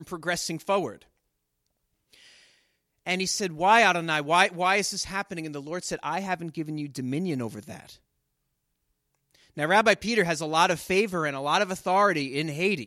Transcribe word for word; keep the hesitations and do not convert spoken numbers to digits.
from progressing forward. And he said, why, Adonai? Why, why is this happening? And the Lord said, I haven't given you dominion over that. Now, Rabbi Peter has a lot of favor and a lot of authority in Haiti.